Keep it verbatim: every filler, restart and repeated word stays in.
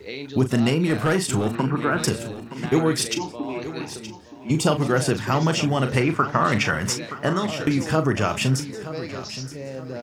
with the Name Your Price tool from Progressive. It works just the way it works. You tell Progressive how much you want to pay for car insurance, and they'll show you coverage options.